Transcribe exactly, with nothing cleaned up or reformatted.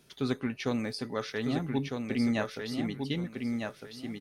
что заключенные соглашения будут применяться всеми теми,